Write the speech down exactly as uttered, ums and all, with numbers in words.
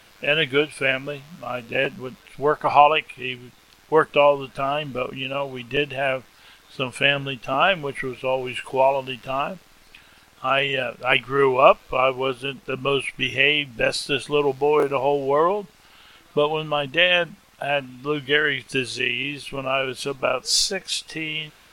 and a good family. My dad was workaholic. He worked all the time, but, you know, we did have some family time, which was always quality time. I uh, I grew up. I wasn't the most behaved, bestest little boy in the whole world. But when my dad had Lou Gehrig's disease, when I was about sixteen,